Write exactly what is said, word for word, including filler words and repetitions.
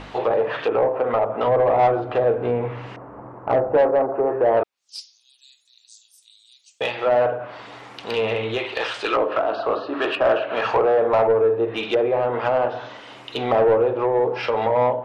و اختلاف مبنا رو عرض کردیم. عرض کردم که در محور یک اختلاف اساسی به چشم میخوره، موارد دیگری هم هست. این موارد رو شما